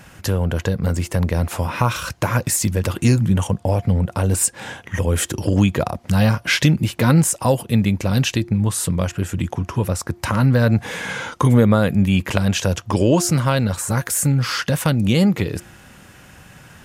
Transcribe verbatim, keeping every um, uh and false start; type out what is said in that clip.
Und da stellt man sich dann gern vor, ach, da ist die Welt doch irgendwie noch in Ordnung und alles läuft ruhiger ab. Naja, stimmt nicht ganz. Auch in den Kleinstädten muss zum Beispiel für die Kultur was getan werden. Gucken wir mal in die Kleinstadt Großenhain nach Sachsen. Stefan Jähnke ist